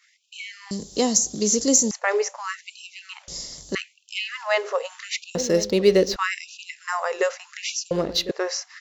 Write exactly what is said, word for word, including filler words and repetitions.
Yes, basically since primary school I've been having it. Like I even went for English classes. Maybe that's why I feel like now I love English so much because